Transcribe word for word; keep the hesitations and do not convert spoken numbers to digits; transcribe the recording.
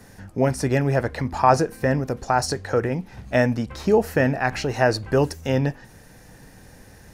Once again, we have a composite fin with a plastic coating, and the keel fin actually has built-in